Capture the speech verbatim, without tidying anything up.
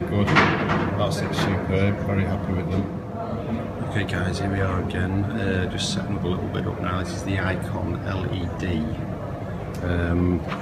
Good. That's it, superb. Very happy with them. Okay guys, here we are again. Uh, just setting up a little bit up now. This is the Icon L E D. Um,